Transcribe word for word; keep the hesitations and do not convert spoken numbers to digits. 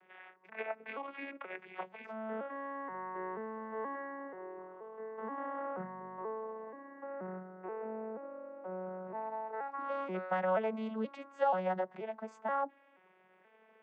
Le parole di Luigi Zoe ad aprire questa